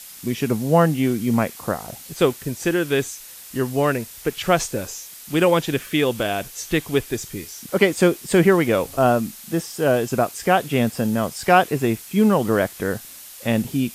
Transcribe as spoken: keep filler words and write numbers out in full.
We should have warned you, you might cry. So consider this your warning, but trust us. We don't want you to feel bad. Stick with this piece. Okay, so so here we go. Um, this uh, is about Scott Janssen. Now, Scott is a funeral director, and he